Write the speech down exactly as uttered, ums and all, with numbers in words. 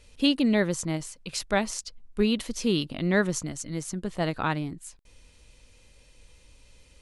Fatigue and nervousness expressed breed fatigue and nervousness in his sympathetic audience.